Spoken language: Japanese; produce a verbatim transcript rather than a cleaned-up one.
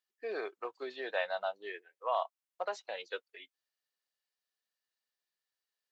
くろくじゅう代、ななじゅう代は、まあ、確かにちょっと